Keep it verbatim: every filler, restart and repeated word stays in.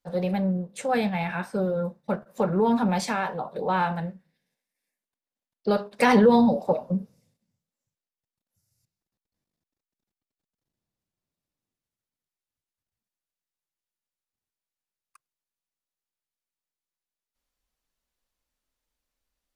แต่ตัวนี้มันช่วยยังไงอะคะคือผลผลร่วงธรรมชาติเหรอหรือว่ามันลดการร่วงของขน